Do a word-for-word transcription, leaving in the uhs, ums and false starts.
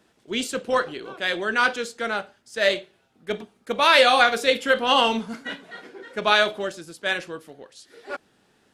We support you, okay? We're not just going to say, caballo, have a safe trip home. Caballo, of course, is the Spanish word for horse.